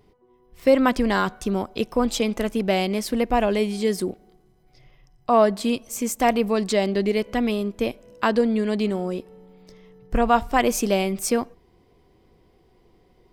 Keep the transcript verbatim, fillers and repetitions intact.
Fermati un attimo e concentrati bene sulle parole di Gesù. Oggi si sta rivolgendo direttamente ad ognuno di noi. Prova a fare silenzio